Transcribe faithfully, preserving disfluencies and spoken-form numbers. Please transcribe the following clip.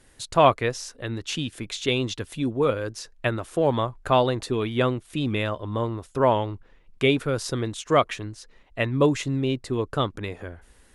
Tarkus and the chief exchanged a few words, and the former, calling to a young female among the throng, gave her some instructions and motioned me to accompany her.